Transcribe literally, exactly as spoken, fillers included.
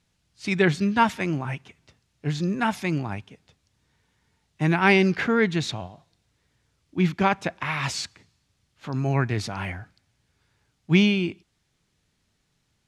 See, there's nothing like it. There's nothing like it. And I encourage us all, we've got to ask for more desire. We,